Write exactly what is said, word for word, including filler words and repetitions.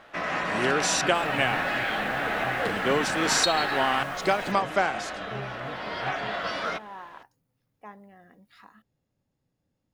Here's Scott now. He goes to the sideline. It's got to come out fast.